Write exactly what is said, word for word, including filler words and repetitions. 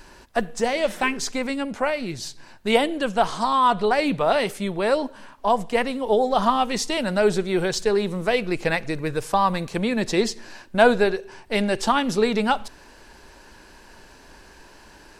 A day of thanksgiving and praise. The end of the hard labour, if you will, of getting all the harvest in. And those of you who are still even vaguely connected with the farming communities know that in the times leading up to